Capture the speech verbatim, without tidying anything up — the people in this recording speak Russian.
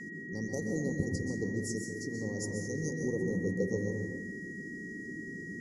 Нам также необходимо добиться эффективного снижения уровня боеготовности.